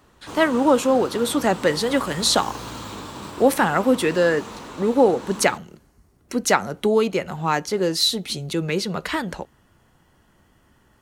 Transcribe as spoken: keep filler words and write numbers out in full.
但如果说我这个素材本身就很少，我反而会觉得如果我不讲不讲的多一点的话，这个视频就没什么看头。